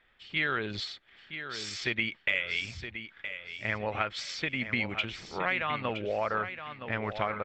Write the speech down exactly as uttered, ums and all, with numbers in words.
here is here is city A, city A, and we'll have city B, which is right on the water, and we're talking about